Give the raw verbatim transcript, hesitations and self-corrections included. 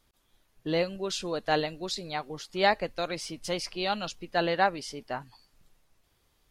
Lehengusu eta lehengusina guztiak etorri zitzaizkion ospitalera bisitan.